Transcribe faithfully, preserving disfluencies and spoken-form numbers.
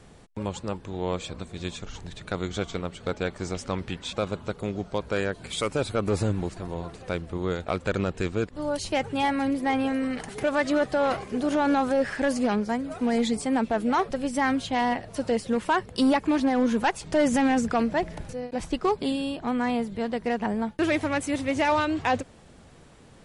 Można było się dowiedzieć różnych ciekawych rzeczy, na przykład jak zastąpić nawet taką głupotę jak szczoteczka do zębów, no bo tutaj były alternatywy. Było świetnie, moim zdaniem wprowadziło to dużo nowych rozwiązań w moje życie na pewno. Dowiedziałam się, co to jest lufa i jak można ją używać. To jest zamiast gąbek z plastiku i ona jest biodegradalna. Dużo informacji już wiedziałam, ale to